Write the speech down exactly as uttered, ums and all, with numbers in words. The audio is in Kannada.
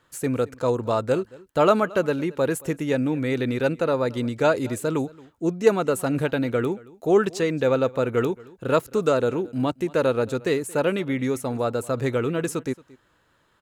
ಸಿಮ್ರತ್ ಕೌರ್ ಬಾದಲ್, ತಳಮಟ್ಟದಲ್ಲಿ ಪರಿಸ್ಥಿತಿಯನ್ನು ಮೇಲೆ ನಿರಂತರವಾಗಿ ನಿಗಾ ಇರಿಸಲು ಉದ್ಯಮದ ಸಂಘಟನೆಗಳು, ಕೋಲ್ಡ್ ಚೈನ್ ಡೆವಲಪರ್ಗಳು, ರಫ್ತುದಾರರು ಮತ್ತಿತರರ ಜೊತೆ ಸರಣಿ ವಿಡಿಯೋ ಸಂವಾದ ಸಭೆಗಳು ನಡೆಸುತ್ತಿದ್ದಾರೆ.